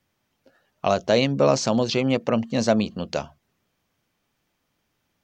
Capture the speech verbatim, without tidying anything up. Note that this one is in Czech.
Ale ta jim byla samozřejmě promptně zamítnuta.